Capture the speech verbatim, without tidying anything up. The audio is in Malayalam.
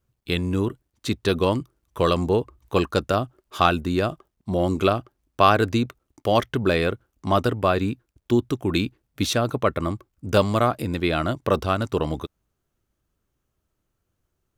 എന്നൂർ, ചിറ്റഗോങ്, കൊളംബോ, കൊൽക്കത്ത, ഹാൽദിയ, മോംഗ്ല, പാരദീപ്, പോർട്ട് ബ്ലെയർ, മതർബാരി, തൂത്തുക്കുടി, വിശാഖപട്ടണം, ധമ്ര എന്നിവയാണ് പ്രധാന തുറമുഖ